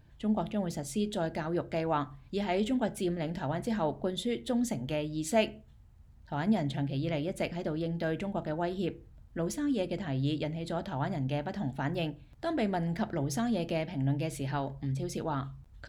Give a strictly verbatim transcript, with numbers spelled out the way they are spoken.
中國將會實施再教育計劃，以喺中國佔領台灣之後灌輸忠誠嘅意識。台灣人長期以嚟一直喺度應對中國嘅威脅。盧生野嘅提議引起咗台灣人嘅不同反應。當被問及盧生野嘅評論嘅時候，吳釗燮話：